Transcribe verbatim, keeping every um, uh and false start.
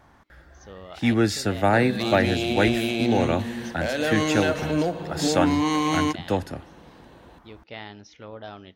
He was survived by his wife Laura and two children, a son and daughter. You can slow down it.